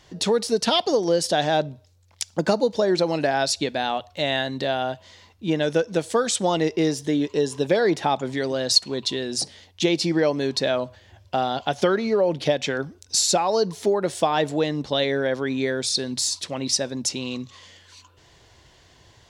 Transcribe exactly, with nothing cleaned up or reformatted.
Towards the top of the list, I had a couple of players I wanted to ask you about, and uh, you know, the the first one is the is the very top of your list, which is J T Realmuto, uh, a thirty-year-old catcher, solid four to five win player every year since twenty seventeen.